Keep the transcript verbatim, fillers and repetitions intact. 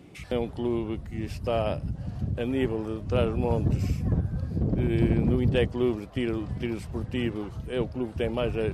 É um clube que está a nível de Trás-os-Montes, no Interclube de Tiro, tiro Esportivo, é o clube que tem mais